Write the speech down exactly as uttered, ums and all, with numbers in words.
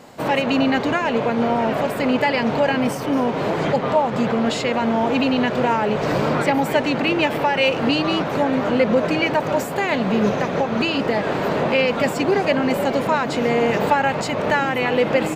Fare vini naturali quando forse in Italia ancora nessuno o pochi conoscevano i vini naturali. Siamo stati i primi a fare vini con le bottiglie tappostelvini, tappo a vite, e ti assicuro che non è stato facile far accettare alle persone